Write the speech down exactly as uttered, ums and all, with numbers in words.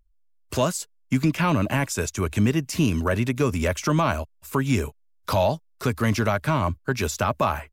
Plus, you can count on access to a committed team ready to go the extra mile for you. Call, click Grainger dot com, or just stop by.